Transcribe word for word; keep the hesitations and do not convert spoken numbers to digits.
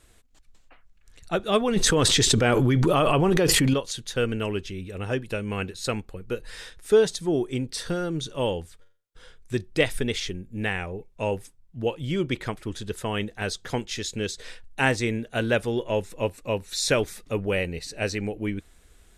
I, I wanted to ask just about, we. I, I want to go through lots of terminology, and I hope you don't mind at some point. But first of all, in terms of the definition now of what you would be comfortable to define as consciousness, as in a level of, of, of self-awareness, as in what we would